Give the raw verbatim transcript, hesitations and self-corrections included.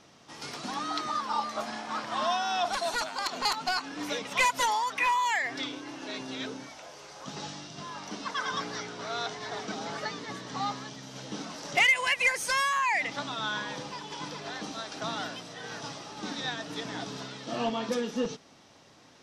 He's got the whole car! Thank you. Hit it with your sword! Come on. That's my car. Yeah, dinner. Oh my goodness, this